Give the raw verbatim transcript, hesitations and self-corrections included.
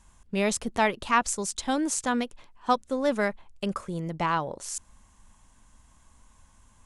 Mirror's cathartic capsules tone the stomach, help the liver, and clean the bowels.